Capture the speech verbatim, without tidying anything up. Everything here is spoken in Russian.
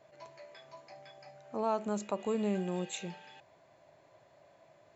ладно спокойной ночи